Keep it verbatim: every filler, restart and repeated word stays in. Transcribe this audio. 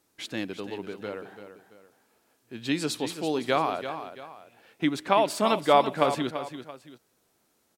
understand it a little bit better. Jesus was fully God. He was called Son of God because he was